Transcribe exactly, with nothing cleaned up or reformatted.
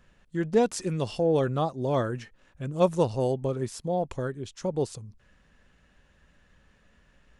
Your debts in the whole are not large, and of the whole but a small part is troublesome.